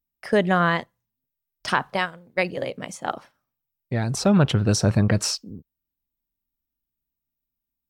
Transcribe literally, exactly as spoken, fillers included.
could not top down regulate myself. Yeah, and so much of this, I think it's